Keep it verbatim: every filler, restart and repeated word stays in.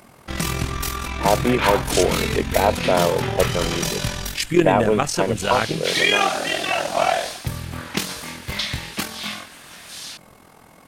Happy Hardcore, the gas style of techno music. Spüren in der Masse und sagen,